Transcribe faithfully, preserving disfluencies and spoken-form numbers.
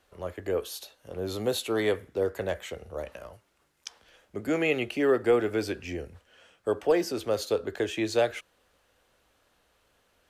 like a ghost, and it is a mystery of their connection right now. Megumi and Yukiro go to visit June. Her place is messed up because she is actually